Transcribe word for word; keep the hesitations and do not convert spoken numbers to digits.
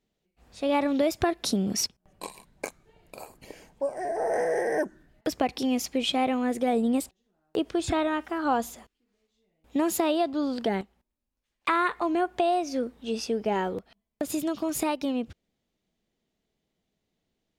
Chegaram dois porquinhos. Os porquinhos puxaram as galinhas e puxaram a carroça. Não saía do lugar. Ah, o meu peso, disse o galo. Vocês não conseguem me...